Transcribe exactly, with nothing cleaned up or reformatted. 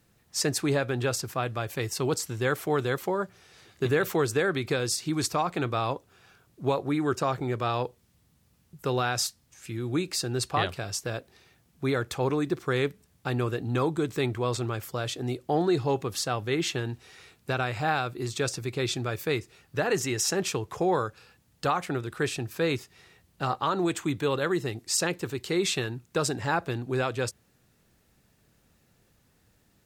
since we have been justified by faith. So what's the therefore, therefore? The therefore is there because he was talking about what we were talking about the last few weeks in this podcast, yeah. that we are totally depraved. I know that no good thing dwells in my flesh, and the only hope of salvation that I have is justification by faith. That is the essential core doctrine of the Christian faith uh, on which we build everything. Sanctification doesn't happen without just